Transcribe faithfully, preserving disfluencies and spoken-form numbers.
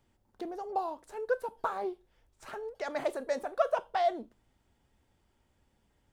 แกไม่ต้องบอกฉันก็จะไปฉันแกไม่ให้ฉันเป็นฉันก็จะเป็น